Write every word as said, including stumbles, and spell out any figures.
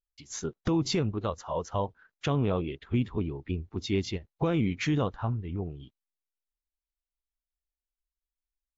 几次都见不到曹操，张辽也推脱有病不接见。关羽知道他们的用意，